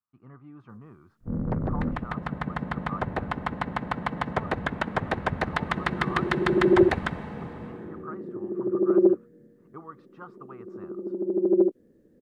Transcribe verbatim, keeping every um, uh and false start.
The interviews or news, call the shots and listen to podcasts. Your price tool from Progressive. It works just the way it sounds.